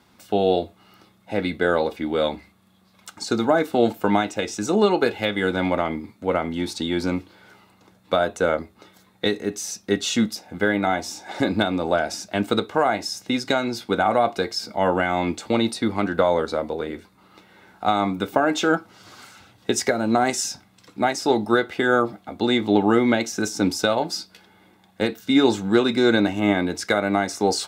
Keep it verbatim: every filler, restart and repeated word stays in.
full heavy barrel, if you will. So the rifle, for my taste, is a little bit heavier than what I'm what I'm used to using, but uh, it, it's it shoots very nice nonetheless. And for the price, these guns without optics are around twenty-two hundred dollars, I believe. Um, the furniture, it's got a nice nice little grip here. I believe LaRue makes this themselves. It feels really good in the hand. It's got a nice little